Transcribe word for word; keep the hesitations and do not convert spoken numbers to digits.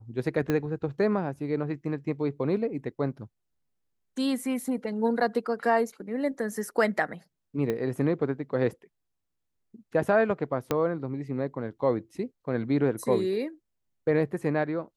Yo sé que a ti te gustan estos temas, así que no sé si tienes tiempo disponible y te cuento. Sí, sí, sí, tengo un ratico acá disponible, entonces cuéntame. Mire, el escenario hipotético es este. Ya sabes lo que pasó en el dos mil diecinueve con el COVID, ¿sí? Con el virus del COVID. Sí, Pero en este escenario